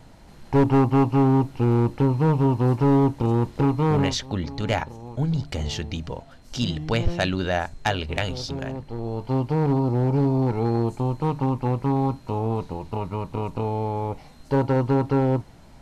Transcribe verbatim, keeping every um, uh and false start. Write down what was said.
Una escultura única en su tipo. Quilpué saluda al gran He-Man.